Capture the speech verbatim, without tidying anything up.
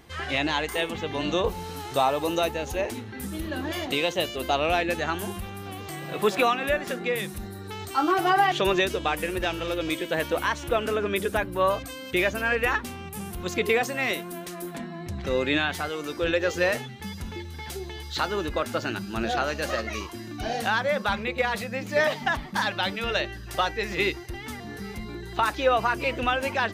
এখানে আরেকটা বসে বন্ধু তো আরো বন্ধু আইতে আছে ঠিক আছে তো তারাও আইলে দেখামু ফুচকি অনেক লিয়েছ গিফট আমার বাবা সময় যেহেতু বার্থডের মধ্যে আমরা লগে মিটু থাকে তো আজকে আমরা লগে মিটু থাকবো ঠিক আছে না রিনা ফুচকি ঠিক আছে নে তো রিনা সাজুগুজু করে লেগেছে সাজুগুজু করতেছে না মানে সাজাইতেছে আর কি আরে বাগনিকে আসি দিচ্ছে আর বাগনি বলে পাতেছি ফাঁকি ও ফাঁকি তোমার দিকে